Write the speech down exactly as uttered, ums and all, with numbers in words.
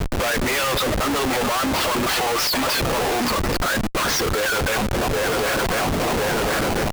bei mehreren anderen Romanen von Faust, was überhaupt ein Masse wäre, wäre, wäre, wäre, wäre, wäre, wäre, wäre,